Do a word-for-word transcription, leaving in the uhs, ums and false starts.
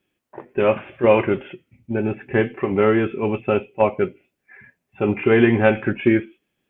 There sprouted, then escaped from various oversized pockets, some trailing handkerchiefs.